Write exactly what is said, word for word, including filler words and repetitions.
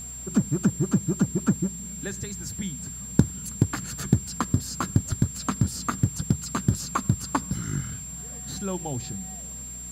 Let's taste the speed. Slow motion.